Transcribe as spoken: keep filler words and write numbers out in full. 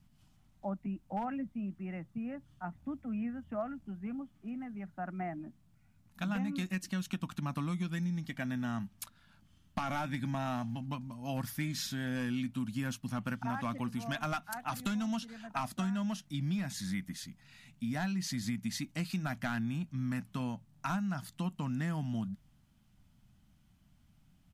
ότι όλες οι υπηρεσίες αυτού του είδους σε όλους τους Δήμους είναι διεφθαρμένες. Καλά, δεν... ναι, και έτσι κι αλλιώς και το κτηματολόγιο δεν είναι και κανένα παράδειγμα ορθής ε, λειτουργίας που θα πρέπει Άχι, να το ακολουθήσουμε. Εγώ, Αλλά Άχι, αυτό, είναι όμως, αυτό είναι όμως η μία συζήτηση. Η άλλη συζήτηση έχει να κάνει με το αν αυτό το νέο μοντέλο